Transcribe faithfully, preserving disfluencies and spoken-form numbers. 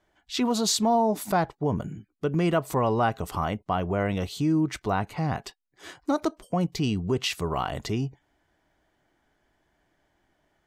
She was a small, fat woman, but made up for a lack of height by wearing a huge black hat, not the pointy witch variety.